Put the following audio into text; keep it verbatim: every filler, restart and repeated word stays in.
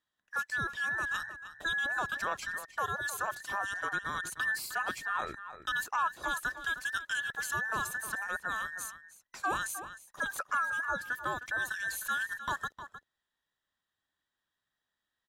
I do everything. You need all the directions, but only soft tell you that it is in such now. It is all placed in fifty to eighty percent basis of my friends. Plus, it's only most of doctors that you see.